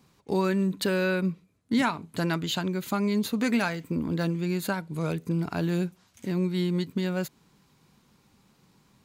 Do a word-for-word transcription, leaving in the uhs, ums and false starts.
Und äh, ja, dann habe ich angefangen, ihn zu begleiten. Und dann, wie gesagt, wollten alle irgendwie mit mir was